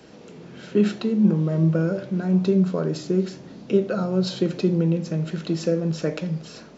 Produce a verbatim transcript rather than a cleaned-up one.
fifteen November nineteen forty-six, eight hours fifteen minutes and fifty-seven seconds.